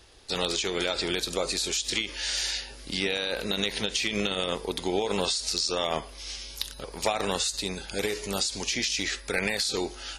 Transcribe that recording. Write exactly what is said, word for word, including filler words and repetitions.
začel veljati v letu dva tisoč tri, je na nek način odgovornost za varnost in red na smučiščih prenesel